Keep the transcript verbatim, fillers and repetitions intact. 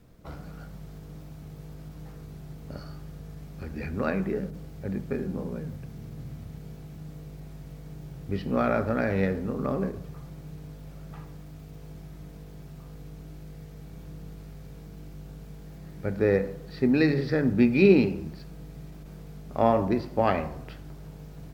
But they have no idea at the present moment. Vishnu Aradhana, he has no knowledge. But the civilization begins on this point.